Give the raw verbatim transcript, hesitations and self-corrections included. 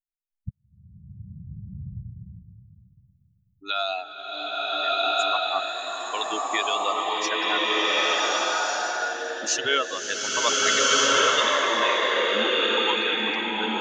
لا يعني بصراحة برضو في رياضة أنا بعشقها. مش رياضة، هي تعتبر حاجة كده، رياضة إلكترونية، ممكن تطبق كده في الموبايل.